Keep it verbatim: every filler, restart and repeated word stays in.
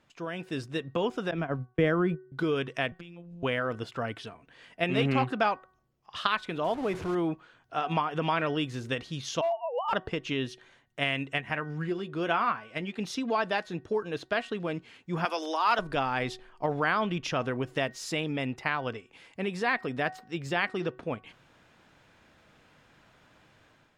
strength is that both of them are very good at being aware of the strike zone. And they mm-hmm. talked about Hoskins all the way through uh, my, the minor leagues, is that he saw a lot of pitches and and had a really good eye. And you can see why that's important, especially when you have a lot of guys around each other with that same mentality. And exactly, that's exactly the point.